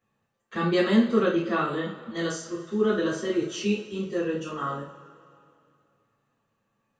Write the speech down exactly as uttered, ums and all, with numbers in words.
Cambiamento radicale nella struttura della Serie C interregionale.